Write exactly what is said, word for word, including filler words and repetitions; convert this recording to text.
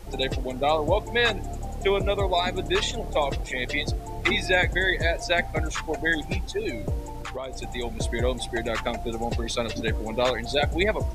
today for one dollar. Welcome in to another live edition of Talk of Champions. He's Zach Berry at Zach underscore Berry. He too writes at the Ole Miss Spirit, ole miss spirit dot com. Click on for sign up today for one dollar. And Zach, we have a